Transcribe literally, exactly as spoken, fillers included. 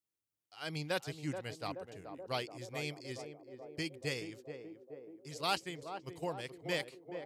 I mean, that's a I mean, huge that's missed a opportunity, opportunity, right? His name is Big Dave. His last name's McCormick, Mick.